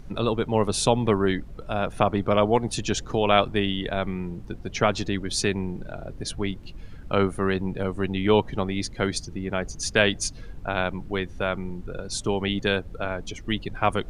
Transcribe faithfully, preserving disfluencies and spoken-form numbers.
a little bit more of a somber route, uh, Fabi, but I wanted to just call out the um, the, the tragedy we've seen uh, this week over in over in New York and on the east coast of the United States, um, with um, the Storm Ida uh, just wreaking havoc